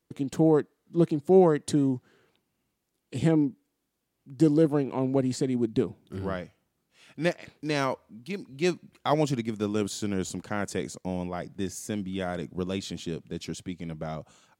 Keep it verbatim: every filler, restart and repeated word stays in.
looking toward, looking forward to him delivering on what he said he would do. Mm-hmm. Right. Now, now, give give. I want you to give the listeners some context on like this symbiotic relationship that you're speaking about